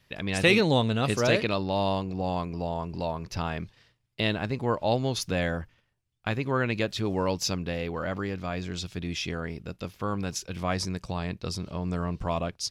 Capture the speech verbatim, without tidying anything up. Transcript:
I mean, it's I taken long enough, it's right? It's taken a long, long, long, long time. And I think we're almost there. I think we're going to get to a world someday where every advisor is a fiduciary, that the firm that's advising the client doesn't own their own products,